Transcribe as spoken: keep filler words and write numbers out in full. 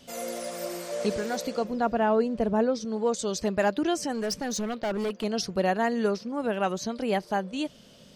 El pronóstico apunta para hoy intervalos nubosos, temperaturas en descenso notable que no superarán los nueve grados en Riaza, diez